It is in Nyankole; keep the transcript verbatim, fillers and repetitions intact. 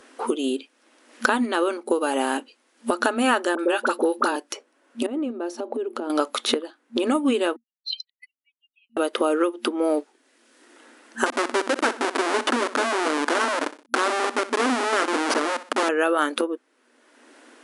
kuriire kandi nabo nikwo baraabe. Wakame yagambira akakooko ati nyowe nimbaasa kwirukanga kukira, nyine obwira bwingi nibatwarira obutumwa obu. Akakooko kakateereza eki Wakame yagamba kagamba kagire ngu naagumizaaho kutwarira abantu obutumwa.